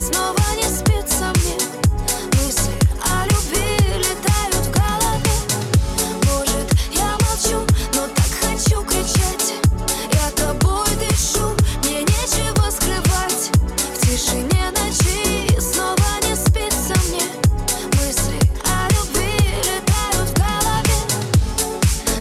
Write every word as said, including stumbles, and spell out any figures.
Снова не спится мне, мысли о любви летают в голове. Может, я молчу, но так хочу кричать. Я тобой дышу, мне нечего скрывать. В тишине ночи снова не спится мне, мысли о любви летают в голове.